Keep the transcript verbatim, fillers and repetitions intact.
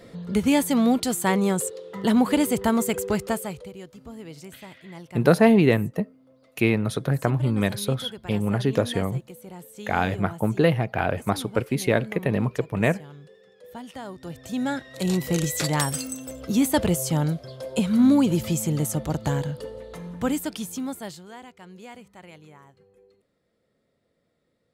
Desde hace muchos años, las mujeres estamos expuestas a estereotipos de belleza inalcanzables. Entonces es evidente que nosotros estamos inmersos en una situación cada vez más compleja, cada vez más superficial, que tenemos que poner. Falta autoestima e infelicidad. Y esa presión es muy difícil de soportar. Por eso quisimos ayudar a cambiar esta realidad.